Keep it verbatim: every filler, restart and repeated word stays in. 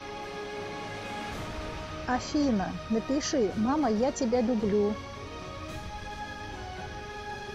Афина, напиши: «Мама, я тебя люблю».